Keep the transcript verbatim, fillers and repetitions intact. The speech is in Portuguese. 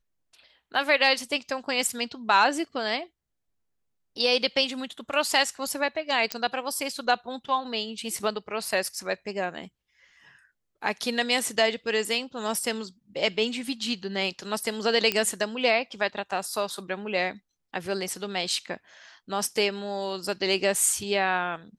Na verdade, você tem que ter um conhecimento básico, né? E aí depende muito do processo que você vai pegar. Então dá para você estudar pontualmente em cima do processo que você vai pegar, né? Aqui na minha cidade, por exemplo, nós temos, é bem dividido, né? Então nós temos a delegacia da mulher, que vai tratar só sobre a mulher, a violência doméstica. Nós temos a delegacia